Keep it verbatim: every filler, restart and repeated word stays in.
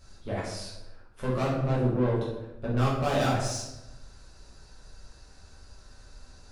Yes, forgotten by the world, but not by us.